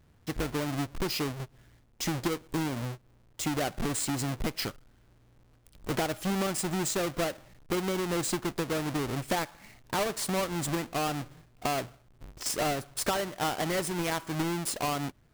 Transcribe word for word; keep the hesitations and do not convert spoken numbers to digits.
if they're going to be pushing to get in to that postseason picture. They've got a few months to do so, but they made it no secret they're going to do it. In fact, Alex Martins went on uh, uh, Scott uh, Inez in the afternoons on